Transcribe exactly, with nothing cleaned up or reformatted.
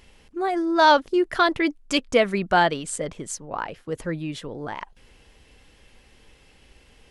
"My love, you contradict everybody," said his wife with her usual laugh.